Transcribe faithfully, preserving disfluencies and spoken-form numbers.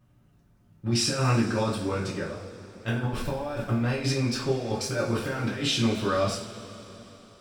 We sat under God's word together, and there were five amazing talks that were foundational for us